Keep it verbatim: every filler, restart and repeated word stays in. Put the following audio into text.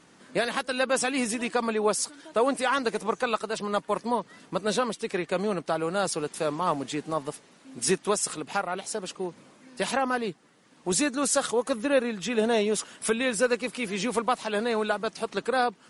يعني حتى اللي لاباس عليه يزيد يكمل يوسخ. تو انت عندك تبارك الله قداش من ابورتمون، ما تنجمش تكري كاميون بتاع الناس ولا تفاهم معاهم وتجي تنظف تزيد توسخ البحر على حساب شكون؟ حرام عليه. وزيد له سخ وقت الذراري الجيل هنا يوسخ في الليل زاد كيف كيف يجيو في البطحه لهنا واللعبات تحط لك راب